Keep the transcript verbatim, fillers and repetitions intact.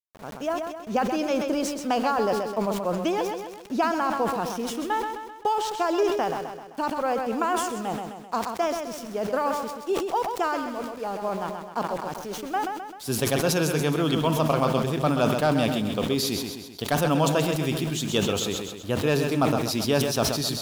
γιατί είναι οι τρεις μεγάλες ομοσπονδίες, για να αποφασίσουμε πώς καλύτερα θα προετοιμάσουμε αυτές τις συγκεντρώσεις ή όποια άλλη μορφή αγώνα αποφασίσουμε. Στις δεκατέσσερις Δεκεμβρίου, λοιπόν, θα πραγματοποιηθεί πανελλαδικά μια κινητοποίηση και κάθε νομός θα έχει τη δική του συγκέντρωση για τρία ζητήματα: της υγείας, της αυξήσης